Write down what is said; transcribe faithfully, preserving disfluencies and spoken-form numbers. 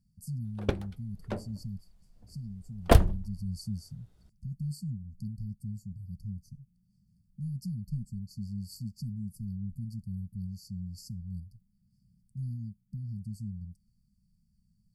自然而然对同事下下午去哪边这件事情，它都是我跟他专属的一个特权。那这种特权其实是建立在我跟这个人关系上面的。那包含就是我们